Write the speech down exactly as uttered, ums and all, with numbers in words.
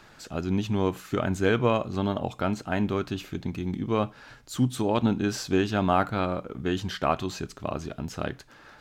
Also nicht nur für einen selber, sondern auch ganz eindeutig für den Gegenüber zuzuordnen ist, welcher Marker welchen Status jetzt quasi anzeigt.